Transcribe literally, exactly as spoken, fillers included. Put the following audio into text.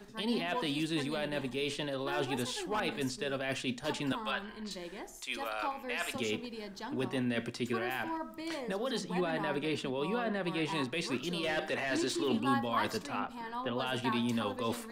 Any app that uses U I navigation, it allows you to swipe instead of actually touching the button to uh, navigate within their particular app. Now, what is U I navigation? Well, U I navigation is basically any app that has this little blue bar at the top that allows you to, you know, go